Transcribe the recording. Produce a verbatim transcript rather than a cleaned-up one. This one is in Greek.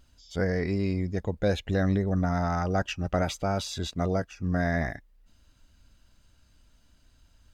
οι διακοπές πλέον λίγο να αλλάξουμε παραστάσεις, να αλλάξουμε